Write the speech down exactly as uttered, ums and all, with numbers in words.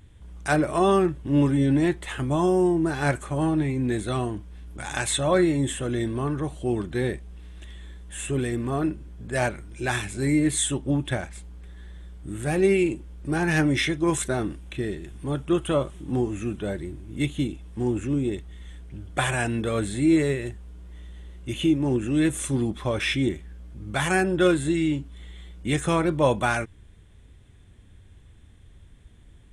الان موریونه تمام ارکان این نظام و عصای این سلیمان رو خورده. سلیمان در لحظه سقوط است. ولی من همیشه گفتم که ما دو تا موضوع داریم، یکی موضوع براندازیه، یکی موضوع فروپاشیه. براندازی یک کار با بر